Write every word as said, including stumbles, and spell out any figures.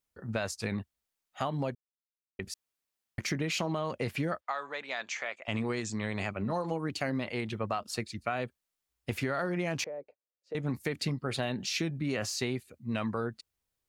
investing, how much traditional mode. If you're already on track anyways, and you're going to have a normal retirement age of about sixty-five, if you're already on track, saving fifteen percent should be a safe number